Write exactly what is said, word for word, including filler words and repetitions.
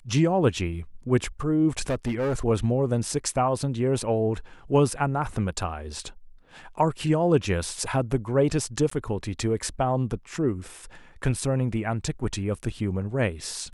Geology, which proved that the Earth was more than six thousand years old, was anathematized. Archaeologists had the greatest difficulty to expound the truth concerning the antiquity of the human race.